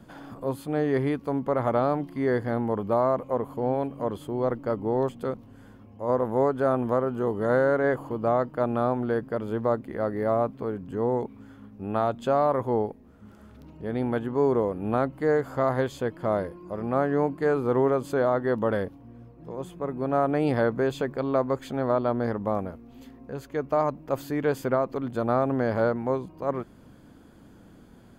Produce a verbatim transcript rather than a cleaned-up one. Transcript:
उसने यही तुम पर हराम किए हैं मुर्दार और खून और सूअर का गोश्त और वो जानवर जो गैर खुदा का नाम लेकर ज़िबा किया गया, तो जो नाचार हो यानी मजबूर हो, न के ख्वाहिश से खाए और न यूँ के ज़रूरत से आगे बढ़े, तो उस पर गुनाह नहीं है। बेशक अल्लाह बख्शने वाला मेहरबान है। इसके तहत तफसीर सिरातुल जनान में है, मुज़तर